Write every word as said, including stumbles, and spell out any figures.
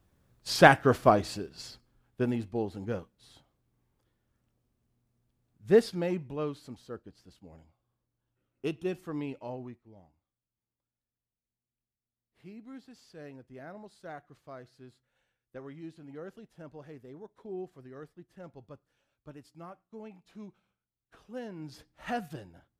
sacrifices than these bulls and goats. This may blow some circuits this morning. It did for me all week long. Hebrews is saying that the animal sacrifices that were used in the earthly temple, hey, they were cool for the earthly temple, but, but it's not going to cleanse heaven.